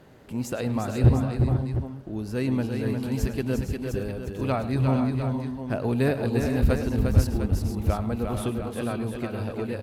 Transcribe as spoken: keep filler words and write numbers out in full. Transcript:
كنيسة قايمة عليهم، وزي ما الكنيسة كده بتقول عليهم هؤلاء الذين فتنوا المسكونة في أعمال الرسل، بتقول عليهم كده هؤلاء